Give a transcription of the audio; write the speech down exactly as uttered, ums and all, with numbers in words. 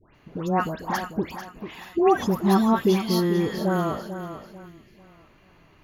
主要的差距，因为其他它其实呃